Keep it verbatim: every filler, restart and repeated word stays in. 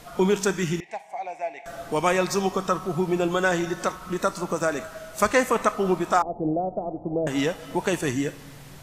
umirta bihi li taf'ala dhalik wa ma yalzamuka tarkuhu min al-manahi li tatruka dhalik fa kayfa taqumu bi ta'atin la ta'rifu ma hiya wa kayfa hiya